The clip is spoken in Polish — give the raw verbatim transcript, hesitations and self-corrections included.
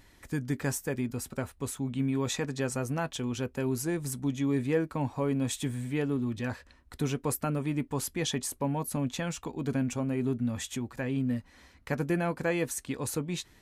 Gdy dykasterii do spraw posługi miłosierdzia zaznaczył, że te łzy wzbudziły wielką hojność w wielu ludziach, którzy postanowili pospieszyć z pomocą ciężko udręczonej ludności Ukrainy. Kardynał Krajewski osobiście